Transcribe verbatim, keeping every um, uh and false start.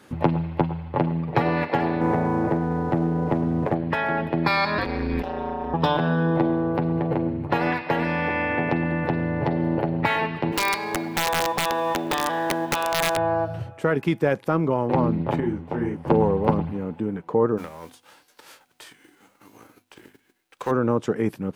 Try to keep that thumb going. One, two, three, four, one. You know, doing the quarter notes. Two, one, two. Quarter notes or eighth notes.